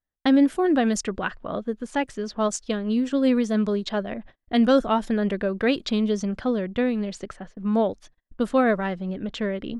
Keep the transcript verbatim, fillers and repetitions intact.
I'm informed by Mister Blackwell that the sexes, whilst young, usually resemble each other, and both often undergo great changes in colour during their successive moults, before arriving at maturity.